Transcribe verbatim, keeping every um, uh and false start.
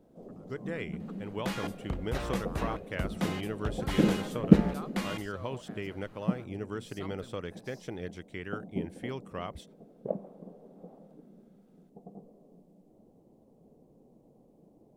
Good day, and welcome to Minnesota Cropcast from the University of Minnesota. I'm your host, Dave Nicolai, University of Minnesota Extension Educator in Field Crops.